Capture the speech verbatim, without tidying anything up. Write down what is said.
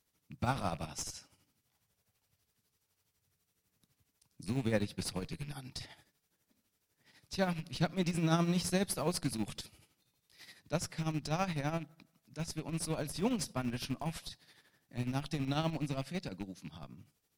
Barabbas. So werde ich bis heute genannt. Tja, ich habe mir diesen Namen nicht selbst ausgesucht. Das kam daher, dass wir uns so als Jungsbande schon oft nach dem Namen unserer Väter gerufen haben.